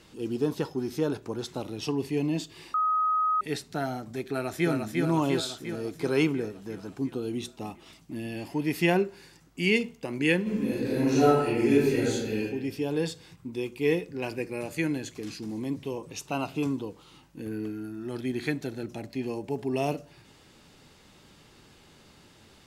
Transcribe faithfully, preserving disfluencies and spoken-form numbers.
Evidencias judiciales por estas resoluciones. Esta declaración no es eh, creíble desde el punto de vista eh, judicial y también eh, tenemos ya evidencias eh, judiciales de que las declaraciones que en su momento están haciendo eh, los dirigentes del Partido Popular